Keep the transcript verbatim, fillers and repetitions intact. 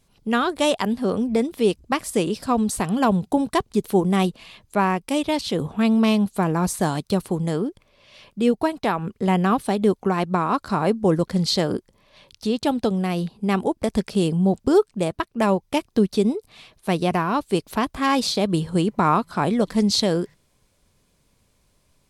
Nó gây ảnh hưởng đến việc bác sĩ không sẵn lòng cung cấp dịch vụ này và gây ra sự hoang mang và lo sợ cho phụ nữ. Điều quan trọng là nó phải được loại bỏ khỏi Bộ luật hình sự. Chỉ trong tuần này, Nam Úc đã thực hiện một bước để bắt đầu các tu chính, và do đó việc phá thai sẽ bị hủy bỏ khỏi luật hình sự.